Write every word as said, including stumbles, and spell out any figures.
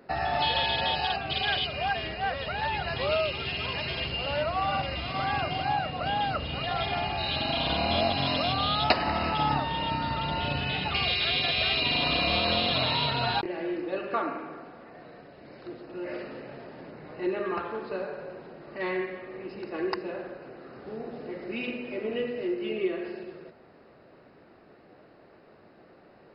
N M Mathur sir and P C Sani sir, who had been eminent engineers